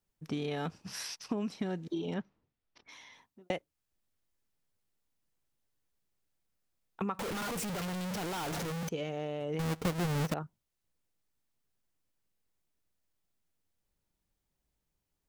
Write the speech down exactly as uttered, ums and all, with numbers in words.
Dio, oh mio Dio. Beh, ma, co- ma così da un momento all'altro ti è, ti è venuta?